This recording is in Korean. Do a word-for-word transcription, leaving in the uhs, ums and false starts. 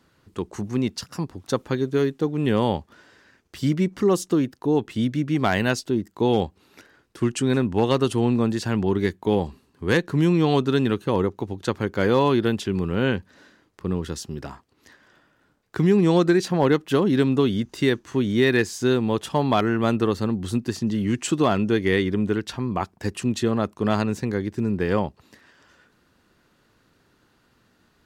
또 구분이 참 복잡하게 되어 있더군요. 비비 플러스도 있고 비비비 마이너스도 있고 둘 중에는 뭐가 더 좋은 건지 잘 모르겠고 왜 금융용어들은 이렇게 어렵고 복잡할까요? 이런 질문을 보내오셨습니다. 금융용어들이 참 어렵죠. 이름도 이티에프, 이엘에스 뭐 처음 말을만 들어서는 무슨 뜻인지 유추도 안 되게 이름들을 참 막 대충 지어놨구나 하는 생각이 드는데요.